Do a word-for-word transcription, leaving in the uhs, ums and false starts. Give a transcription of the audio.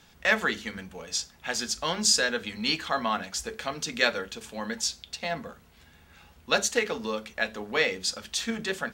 Every human voice has its own set of unique harmonics that come together to form its timbre. Let's take a look at the waves of two different